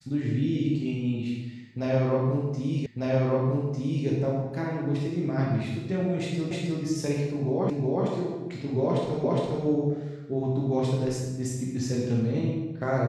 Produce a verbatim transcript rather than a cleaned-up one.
dos vikings, na Europa antiga, na Europa antiga, e tal. Caramba, eu gostei demais, bicho. Tu tem algum estilo, estilo de série que tu gosta, tu gosta, ou que tu gosta, ou gosta, ou, ou tu gosta desse, desse tipo de série também? Cara,